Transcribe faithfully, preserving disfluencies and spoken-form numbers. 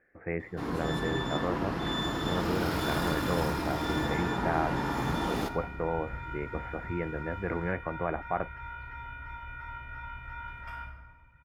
Fe, sino solamente desarrollo, uno tuvo un encargo de todo, o sea, de entrevistas, presupuestos, de cosas así, ¿entendés? De reuniones con todas las partes.